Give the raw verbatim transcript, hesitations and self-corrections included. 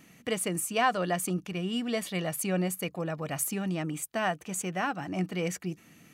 presenciado las increíbles relaciones de colaboración y amistad que se daban entre escritores